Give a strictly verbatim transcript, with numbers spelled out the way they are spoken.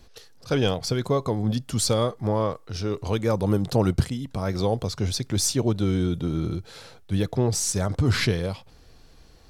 Très bien. Vous savez quoi, quand vous me dites tout ça, moi, je regarde en même temps le prix, par exemple, parce que je sais que le sirop de, de, de Yacon, c'est un peu cher.